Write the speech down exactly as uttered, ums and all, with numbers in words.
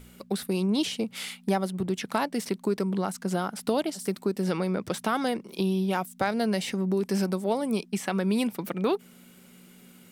у своїй ніші. Я вас буду чекати. Слідкуйте, будь ласка, за сторіс, слідкуйте за моїми постами. І я впевнена, що ви будете задоволені. І саме мій інфопродукт